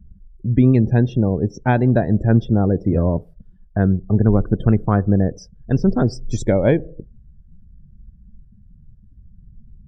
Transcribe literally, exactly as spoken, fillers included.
being intentional. It's adding that intentionality of, um, I'm going to work for twenty-five minutes, and sometimes just go out.